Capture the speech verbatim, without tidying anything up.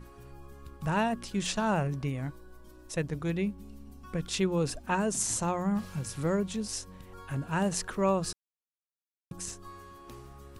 "That you shall, dear," said the goody, but she was as sour as verjuice and as cross as